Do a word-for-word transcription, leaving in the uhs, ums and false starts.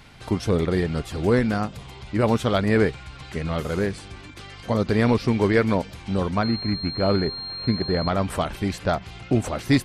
Curso del Rey en Nochebuena, íbamos a la nieve, que no al revés. Cuando teníamos un gobierno normal y criticable, sin que te llamaran fascista, un fascista.